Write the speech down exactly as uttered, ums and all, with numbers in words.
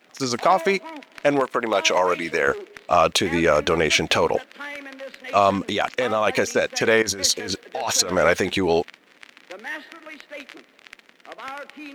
This is a coffee, and we're pretty much already there uh, to the uh, donation total. Um, yeah, and like I said, today's is, is awesome, and I think you will